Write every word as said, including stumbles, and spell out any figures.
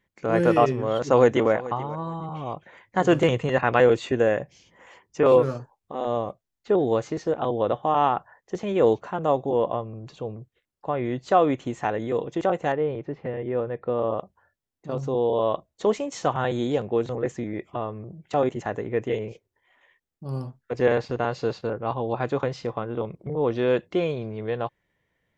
可能还得到什对，么社会地位啊？那这是的，电影听起来还蛮有趣的诶，就是的，呃，就我其实呃我的话，之前也有看到过，嗯，这种关于教育题材的，也有就教育题材电影之前也有那个叫嗯，做周星驰好像也演过这种类似于嗯教育题材的一个电影，嗯，我记得是当时是，然后我还就很喜欢这种，因为我觉得电影里面的。